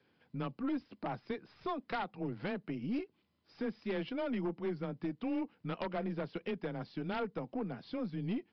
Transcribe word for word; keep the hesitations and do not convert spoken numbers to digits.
Dans plus passé cent quatre-vingts pays, ce siège là il représente tout dans l'organisation internationale tant que Nations Unies,